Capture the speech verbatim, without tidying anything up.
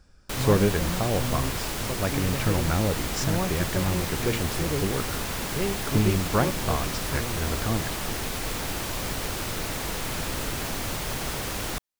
sorted in colophons, but like an internal malady, sapped the economic efficiency of the worker. We need bright thoughts effect in the economy.